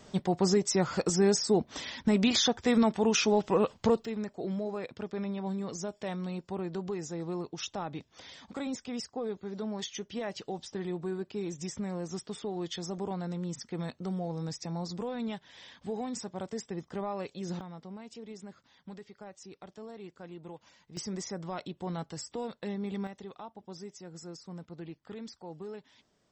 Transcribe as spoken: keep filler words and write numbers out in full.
і по позиціях ЗСУ. Найбільш активно порушував противник умови припинення вогню за темної пори доби, заявили у штабі. Українські військові повідомили, що п'ять обстрілів бойовики здійснили, застосовуючи заборонене мінськими домовленостями озброєння. Вогонь сепаратисти відкривали із гранатометів різних модифікацій, артилерії калібру вісімдесят два і понад сто міліметрів, а по позиціях ЗСУ неподалік Кримського били